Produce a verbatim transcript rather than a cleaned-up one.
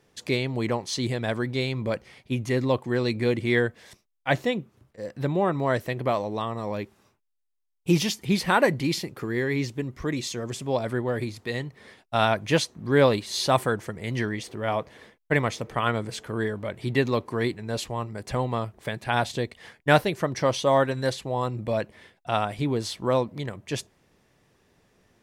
game. We don't see him every game, but he did look really good here. I think the more and more I think about Lallana, like, he's just, he's had a decent career. He's been pretty serviceable everywhere he's been. Uh, just really suffered from injuries throughout pretty much the prime of his career, but he did look great in this one. Mitoma, fantastic. Nothing from Trossard in this one, but uh, he was real, you know, just